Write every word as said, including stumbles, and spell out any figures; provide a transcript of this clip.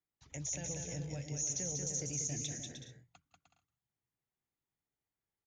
and settled in what is still the city center.